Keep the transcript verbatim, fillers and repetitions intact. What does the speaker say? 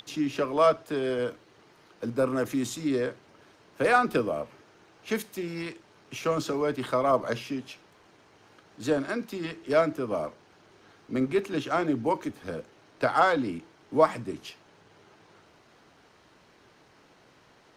شي شغلات الدرنفيسيه فيا انتظار. شفتي شلون سويتي خراب عشك؟ زين انت يا انتظار من قلت لك اني بوقتها تعالي وحدك